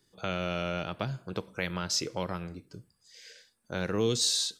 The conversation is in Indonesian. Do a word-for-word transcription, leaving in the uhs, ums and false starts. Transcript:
uh, apa untuk kremasi orang gitu. Terus